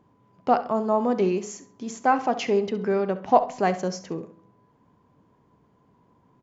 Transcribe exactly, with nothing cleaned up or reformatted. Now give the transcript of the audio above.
But on normal days, the staff are trained to grill the pork slices too.